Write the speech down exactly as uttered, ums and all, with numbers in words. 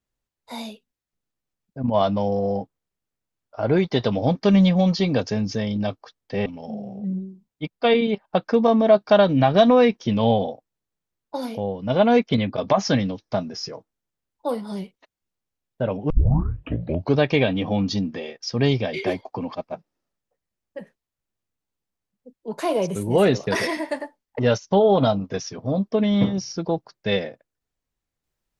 はい。でもあの、歩いてても本当に日本人が全然いなくて、あうんうの、ん。一回白馬村から長野駅の、はい。こう長野駅に行くバスに乗ったんですよ。はい、はい。だからもう僕だけが日本人で、それ以外外国の方。もう海外ですすね、それは。ごいですよね。いや、そうなんですよ。本当にすごくて。